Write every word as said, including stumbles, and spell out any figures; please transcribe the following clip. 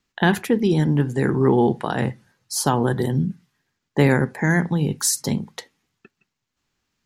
After the end of their rule by Saladin, they are apparently extinct.